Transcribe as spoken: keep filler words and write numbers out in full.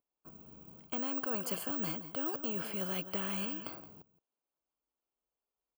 And I'm going to film it. Don't you feel like dying?